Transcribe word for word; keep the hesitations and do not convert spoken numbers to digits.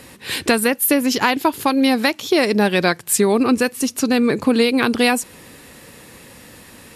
Da setzt er sich einfach von mir weg hier in der Redaktion und setzt sich zu dem Kollegen Andreas